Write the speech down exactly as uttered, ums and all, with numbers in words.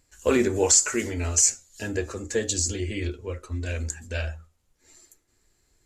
Only the worst criminals and the contagiously ill were condemned there.